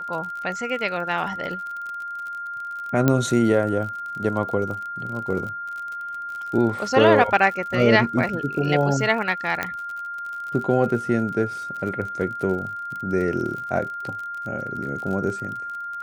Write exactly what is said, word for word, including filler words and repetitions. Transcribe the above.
poco. Pensé que te acordabas de él. Ah, no, sí, ya, ya. Ya me acuerdo. Ya me acuerdo. Uf, O solo era pero, para que te a ver, dieras, ¿y pues, tú le cómo, pusieras una cara. tú cómo te sientes al respecto del acto? A ver, dime cómo te sientes.